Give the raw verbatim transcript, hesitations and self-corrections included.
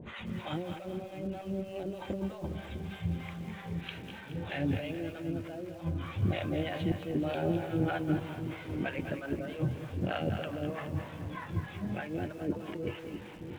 Mahal pa naman ng ano ko to. Ayan, pahinga na muna tayo. Maya maya siya mga ano. Balik naman tayo sa trabaho. Pahinga naman ko.